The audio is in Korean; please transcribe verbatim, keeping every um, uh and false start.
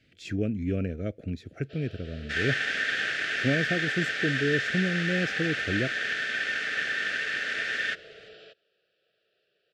지원위원회가 공식 활동에 들어가는데요. 중앙사고수습본부의 손영래 서해 전략